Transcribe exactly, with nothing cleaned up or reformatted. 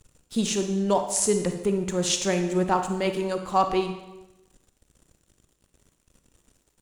He should not send a thing to a stranger without making a copy.